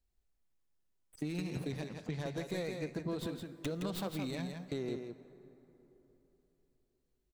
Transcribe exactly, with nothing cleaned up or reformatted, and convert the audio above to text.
Sí, fíjate, fíjate que, que te puedo decir, yo no sabía que